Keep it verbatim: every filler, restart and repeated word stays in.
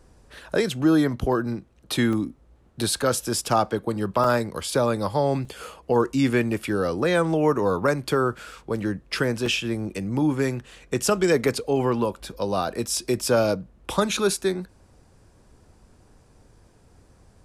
I think it's really important to discuss this topic when you're buying or selling a home, or even if you're a landlord or a renter, when you're transitioning and moving. It's something that gets overlooked a lot. It's it's a punch listing